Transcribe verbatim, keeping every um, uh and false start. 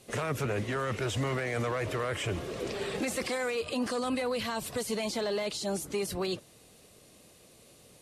Confident Europe is moving in the right direction. Mister Kerry, in Colombia we have presidential elections this week.